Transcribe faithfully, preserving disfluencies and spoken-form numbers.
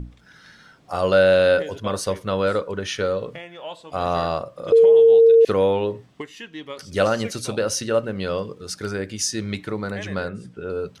ale od Mars Software odešel a Troll dělá něco, co by asi dělat neměl, skrze jakýsi mikromanagement,